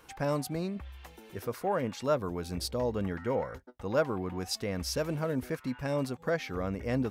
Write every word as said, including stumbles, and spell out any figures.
pounds mean? If a four inch lever was installed on your door, the lever would withstand seven hundred fifty pounds of pressure on the end of